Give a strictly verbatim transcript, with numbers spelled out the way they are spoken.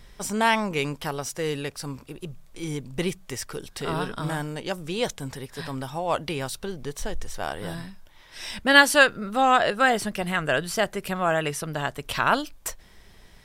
Alltså Nanging kallas det liksom i, i brittisk kultur, ja, ja. Men jag vet inte riktigt om det har, det har spridit sig till Sverige. Nej. Men alltså, vad, vad är det som kan hända då? Du säger att det kan vara liksom det här att det är kallt.